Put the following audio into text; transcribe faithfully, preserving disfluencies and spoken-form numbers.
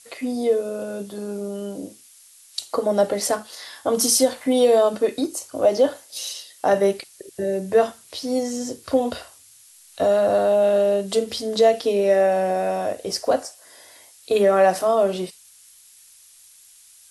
circuit euh, de... Comment on appelle ça? Un petit circuit euh, un peu hit, on va dire, avec euh, burpees, pompe, euh, jumping jack et, euh, et squat. Et euh, à la fin, euh, j'ai